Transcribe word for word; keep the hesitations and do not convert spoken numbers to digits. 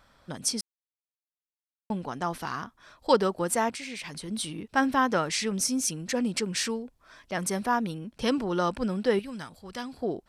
暖气用管道法，获得国家知识产权局颁发的实用新型专利证书。两件发明填补了不能对用暖户单户